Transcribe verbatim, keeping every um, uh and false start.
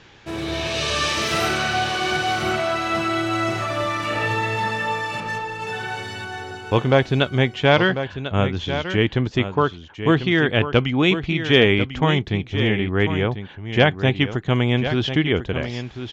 Welcome back to Nutmeg Chatter. Back to Nutmeg uh, this Chatter. is J. Timothy uh, Quirk. J. We're Timothy here Quirk. at W A P J Torrington Community Radio. Jack, thank you for coming into the studio today.